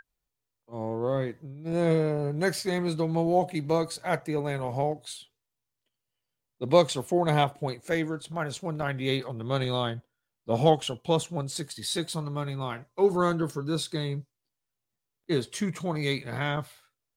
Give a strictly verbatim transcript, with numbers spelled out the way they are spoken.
All right. Uh, next game is the Milwaukee Bucks at the Atlanta Hawks. The Bucks are four and a half point favorites, minus one ninety-eight on the money line. The Hawks are plus one sixty-six on the money line. Over under for this game is two twenty-eight and a half.